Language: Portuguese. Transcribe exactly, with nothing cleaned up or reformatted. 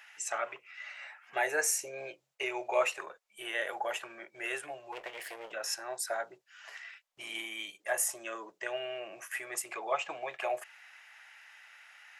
sabe? Mas assim, eu gosto, e eu gosto mesmo muito de filme de ação, sabe? E assim, eu tenho um, um filme assim que eu gosto muito, que é um